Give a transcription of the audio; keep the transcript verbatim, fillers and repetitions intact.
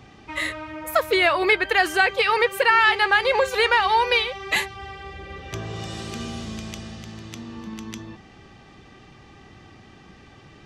صفية قومي بترجاكي، قومي بسرعة، أنا ماني مجرمة، قومي.